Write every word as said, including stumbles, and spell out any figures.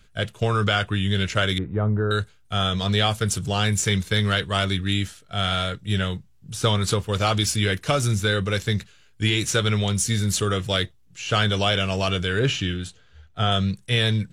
At cornerback, were you going to try to get younger? Um, on the offensive line, same thing, right? Riley Reiff, uh, you know, so on and so forth. Obviously, you had Cousins there, but I think the eight, seven, and one season sort of like shined a light on a lot of their issues. Um, and